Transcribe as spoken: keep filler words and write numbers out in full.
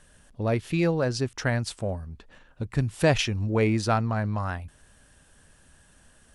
Well, I feel as if transformed. A confession weighs on my mind.